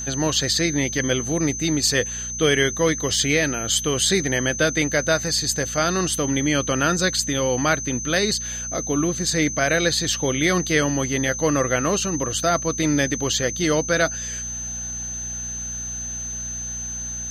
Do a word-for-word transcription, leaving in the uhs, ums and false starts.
Σε Σίδνεϊ και Μελβούρνη τίμησε το ηρωικό είκοσι ένα στο Σίδνεϊ μετά την κατάθεση στεφάνων στο μνημείο των Άντζακ στο Μάρτιν Πλέις. Ακολούθησε η παρέλαση σχολείων και ομογενειακών οργανώσεων μπροστά από την εντυπωσιακή όπερα